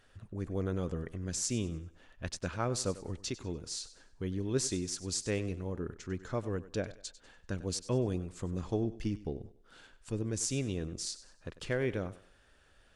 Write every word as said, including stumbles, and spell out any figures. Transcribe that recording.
with one another in Mesene at the house of Orticulus, where Ulysses was staying in order to recover a debt that was owing from the whole people, for the Messenians had carried off